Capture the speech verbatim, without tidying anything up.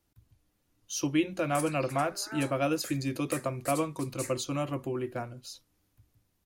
Sovint anaven armats i a vegades fins i tot atemptaven contra persones republicanes.